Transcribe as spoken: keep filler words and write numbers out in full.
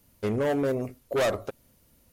Nomen cuarta.